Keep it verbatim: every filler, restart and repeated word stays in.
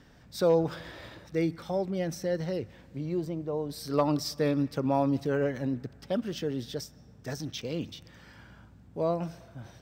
So they called me and said, hey, we're using those long stem thermometer and the temperature is just doesn't change. Well,